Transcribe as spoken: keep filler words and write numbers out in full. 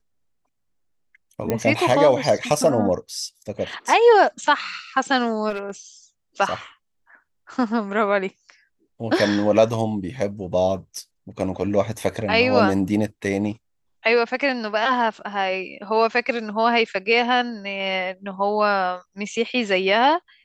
هو كان نسيته حاجة وحاجة، خالص حسن حسن. ومرقص افتكرت. ايوه صح، حسن ومرقص صح. صح. برافو عليك. وكان ولادهم بيحبوا بعض، وكانوا كل واحد فاكر ان هو ايوه، من دين التاني. ايوه فاكر انه بقى هف... هي... هو فاكر ان هو هيفاجئها ان ان هو مسيحي زيها.